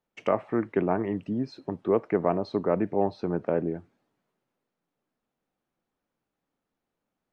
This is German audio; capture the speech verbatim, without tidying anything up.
Staffel gelang ihm dies und dort gewann er sogar die Bronzemedaille.